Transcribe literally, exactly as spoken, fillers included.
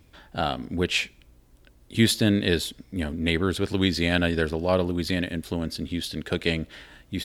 um, which Houston is, you know, neighbors with Louisiana. There's a lot of Louisiana influence in Houston cooking. You